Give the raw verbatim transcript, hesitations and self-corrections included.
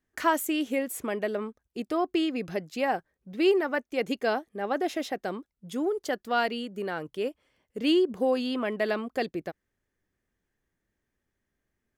खासी हिल्स् मण्डलम् इतोपि विभज्य द्विनवत्यधिक नवदशशतं जून् चत्वारि दिनाङ्के री भोई मण्डलं कल्पितम्।